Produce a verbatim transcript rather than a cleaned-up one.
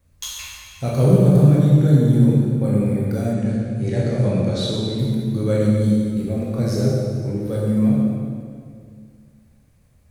Akawunga kamanyiddwa nnyo wano mu Uganda era kava mu kasooli gwe balimi ne bamukaza oluvannyuma